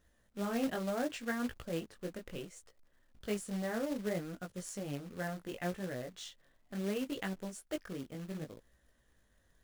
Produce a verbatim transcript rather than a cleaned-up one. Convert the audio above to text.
Line a large round plate with the paste, place a narrow rim of the same round the outer edge, and lay the apples thickly in the middle.